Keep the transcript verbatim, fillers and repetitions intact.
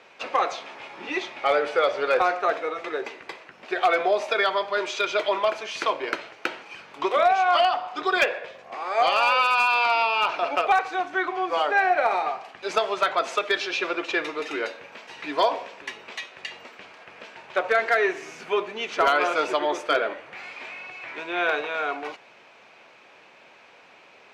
Patrz, widzisz? Ale już teraz wyleci. Tak, tak, teraz wyleci. Ty, ale Monster, ja wam powiem szczerze, on ma coś w sobie. Gotujesz? A! Do góry! Aaaa! Patrz na twojego Monstera! Tak. Znowu zakład, co pierwsze się według ciebie wygotuje? Piwo? Ta pianka jest zwodnicza. Ja jestem za Monsterem. Nie, nie, nie.